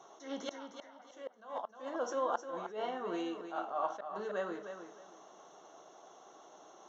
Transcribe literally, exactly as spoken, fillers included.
Australia. No, Australia also we went with uh, our family went with